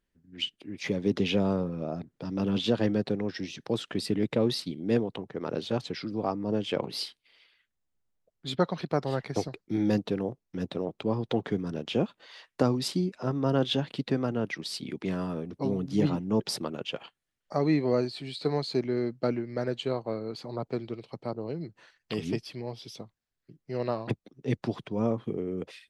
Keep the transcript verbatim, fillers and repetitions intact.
Je- Tu avais déjà euh, un un manager et maintenant je suppose que c'est le cas aussi. Même en tant que manager, c'est toujours un manager aussi. J'ai pas compris, pardon, la Donc question. maintenant, maintenant, toi, en tant que manager, tu as aussi un manager qui te manage aussi, ou bien euh, nous Oh, pouvons dire oui. un ops manager. Ah oui, ouais, c'est justement, c'est le, bah, le manager, euh, ça, on appelle de notre part le rhume. Et Oui. effectivement, c'est ça. Il y en a un. Et, et pour toi, euh,